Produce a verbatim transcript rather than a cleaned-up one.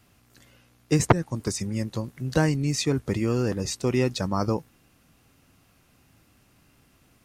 Este acontecimiento da inicio al período de la historia llamado